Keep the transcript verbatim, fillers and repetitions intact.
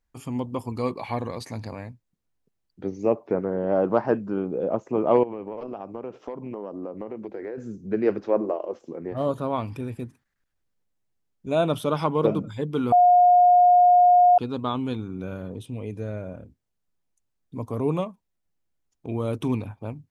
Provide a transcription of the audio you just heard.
في المطبخ والجو يبقى حر اصلا كمان. بالظبط يعني. الواحد اصلا اول ما بيولع نار الفرن ولا نار البوتاجاز الدنيا بتولع اصلا يعني. اه طبعا كده كده. لا انا بصراحه برضو طب بحب اللي هو كده بعمل آه، اسمه ايه ده، مكرونه وتونه، فاهم.